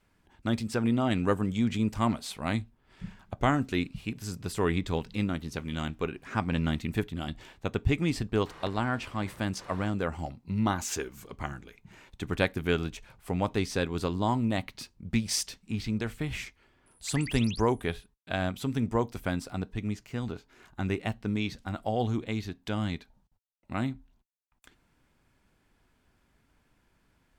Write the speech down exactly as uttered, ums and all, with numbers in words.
nineteen seventy-nine, Reverend Eugene Thomas, right? Apparently, he, this is the story he told in nineteen seventy-nine, but it happened in nineteen fifty-nine, that the Pygmies had built a large high fence around their home, massive apparently, to protect the village from what they said was a long-necked beast eating their fish. Something broke it, um, something broke the fence and the Pygmies killed it, and they ate the meat and all who ate it died, right?